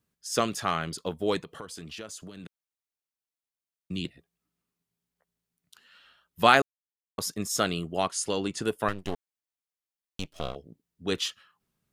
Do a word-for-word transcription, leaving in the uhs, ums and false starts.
sometimes avoid the person just when needed. Violet and Sunny walk slowly to the front door, which